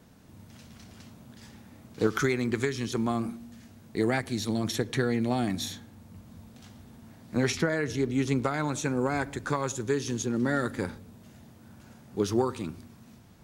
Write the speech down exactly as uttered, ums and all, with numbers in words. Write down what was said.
They're creating divisions among the Iraqis along sectarian lines. And their strategy of using violence in Iraq to cause divisions in America was working.